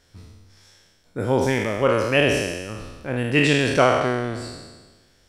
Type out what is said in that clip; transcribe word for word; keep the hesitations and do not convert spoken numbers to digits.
the whole thing about what is medicine, you know? And indigenous doctors